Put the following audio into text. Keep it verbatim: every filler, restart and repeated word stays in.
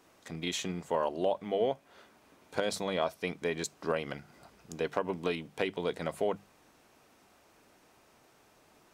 condition for a lot more. Personally, I think they're just dreaming. They're probably people that can afford